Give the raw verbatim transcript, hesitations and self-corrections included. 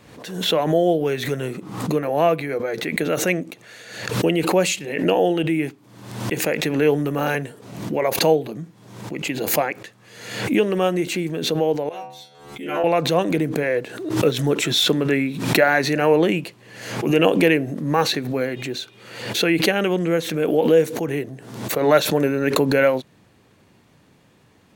So I'm always going to going to argue about it, because I think when you question it, not only do you effectively undermine what I've told them, which is a fact, you undermine the achievements of all the lads. You know, our lads aren't getting paid as much as some of the guys in our league. They're not getting massive wages. So you kind of underestimate what they've put in for less money than they could get else.